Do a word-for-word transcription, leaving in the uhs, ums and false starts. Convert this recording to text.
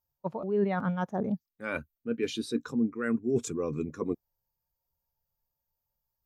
of William and Natalie. Ah, maybe I should have said common groundwater rather than common